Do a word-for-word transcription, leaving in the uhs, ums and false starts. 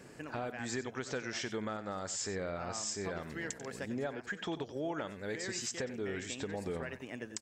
a abusé. Donc le stage de Shadowman, hein, assez, assez euh, linéaire, mais plutôt drôle, avec ce système de justement de